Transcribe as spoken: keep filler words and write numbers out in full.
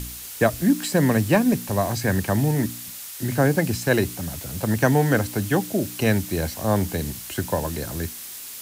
Ja yksi semmoinen jännittävä asia, mikä, mun, mikä on jotenkin selittämätöntä, mikä mun mielestä joku kenties Antin psykologia oli